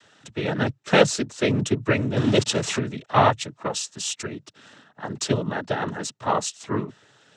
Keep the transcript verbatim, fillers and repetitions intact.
to be an accursed thing to bring the litter through the arch across the street until Madame has passed through.